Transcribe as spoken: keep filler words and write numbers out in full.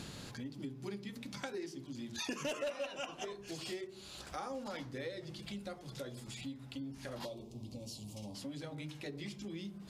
Cliente mesmo, por incrível que pareça, inclusive. É, porque, porque há uma ideia de que quem está por trás do Fuxico, quem trabalha publicando essas informações, é alguém que quer destruir